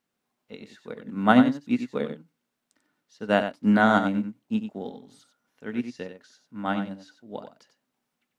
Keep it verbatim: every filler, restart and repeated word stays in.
a squared minus b squared. So that's nine equals thirty-six minus what?